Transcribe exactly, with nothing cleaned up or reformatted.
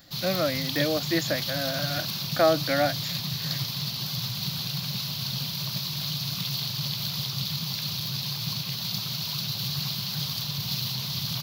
No, no, there was this like uh, car garage.